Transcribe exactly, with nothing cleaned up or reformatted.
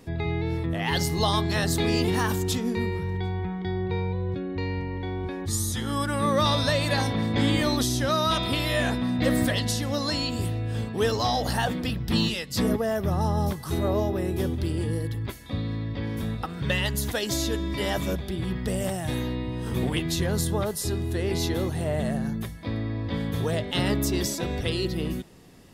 as long as we have to. Sooner or later, you'll show up here. Eventually, we'll all have big beards. Yeah, we're all growing a beard. A man's face should never be bare. We just want some facial hair. We're anticipating